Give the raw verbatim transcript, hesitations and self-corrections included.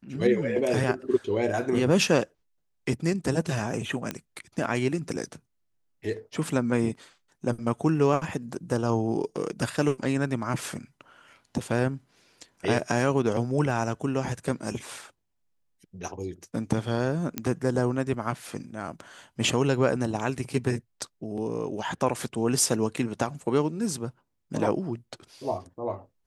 شويه وهي امم بقى هي تدور الشوارع قد يا ما. باشا، اتنين تلاتة هيعيشوا ملك، اتنين عيلين تلاتة. هي شوف لما ي... لما كل واحد ده لو دخله اي نادي معفن، انت فاهم، هي هي- هياخد عمولة على كل واحد كام الف. ده عبيط. انت فاهم، ده ده لو نادي معفن، نعم. مش هقول لك بقى ان العيال دي كبرت و... واحترفت ولسه الوكيل بتاعهم فبياخد نسبة من طبعا العقود. طبعا طبعا.